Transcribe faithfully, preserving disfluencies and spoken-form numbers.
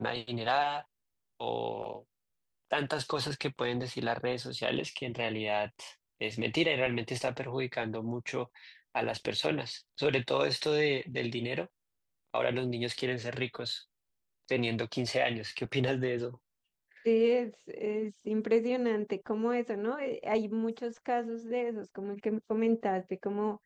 adinerada o tantas cosas que pueden decir las redes sociales que en realidad es mentira y realmente está perjudicando mucho a las personas. Sobre todo esto de, del dinero. Ahora los niños quieren ser ricos teniendo quince años. ¿Qué opinas de eso? Sí, es, es impresionante como eso, ¿no? Eh, Hay muchos casos de esos, como el que me comentaste, como